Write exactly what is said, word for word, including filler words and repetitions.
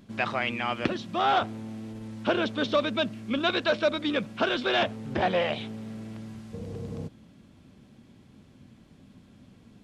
بخواین ناوم هش با هرش پشتاوت من من نوید دسته ببینم هرش بره بله